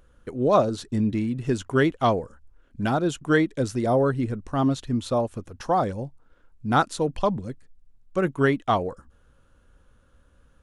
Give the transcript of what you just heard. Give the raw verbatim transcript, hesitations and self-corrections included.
It was, indeed, his great hour, not as great as the hour he had promised himself at the trial, not so public, but a great hour.